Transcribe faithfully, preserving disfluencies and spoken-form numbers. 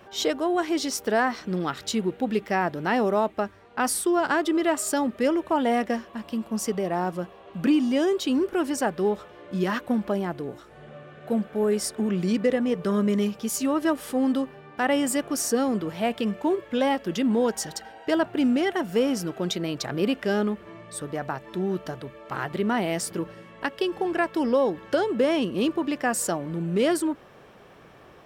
chegou a registrar, num artigo publicado na Europa, a sua admiração pelo colega a quem considerava brilhante improvisador e acompanhador. Compôs o Libera Me Domine, que se ouve ao fundo, para a execução do Requiem completo de Mozart pela primeira vez no continente americano, sob a batuta do padre maestro, a quem congratulou também em publicação no mesmo